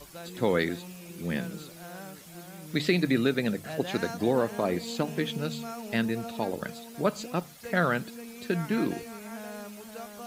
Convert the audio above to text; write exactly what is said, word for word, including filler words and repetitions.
toys wins. We seem to be living in a culture that glorifies selfishness and intolerance. What's a parent to do?